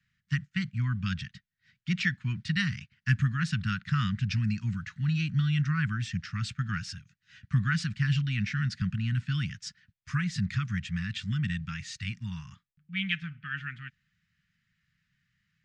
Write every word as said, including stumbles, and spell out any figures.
that fit your budget. Get your quote today at Progressive dot com to join the over twenty-eight million drivers who trust Progressive. Progressive Casualty Insurance Company and Affiliates. Price and coverage match limited by state law. We can get to Bergeron's.